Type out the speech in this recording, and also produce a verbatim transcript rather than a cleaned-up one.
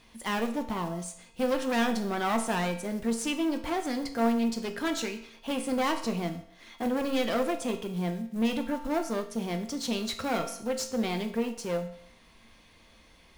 Out of the palace, he looked round him on all sides, and perceiving a peasant going into the country, hastened after him, and when he had overtaken him, made a proposal to him to change clothes, which the man agreed to.